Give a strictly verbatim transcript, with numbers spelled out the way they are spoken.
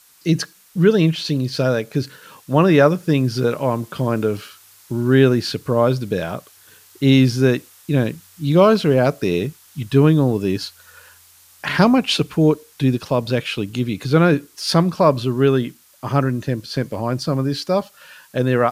it's really interesting you say that, because one of the other things that I'm kind of really surprised about is that, you know, you guys are out there, you're doing all of this. How much support do the clubs actually give you? Because I know some clubs are really one hundred ten percent behind some of this stuff, and there are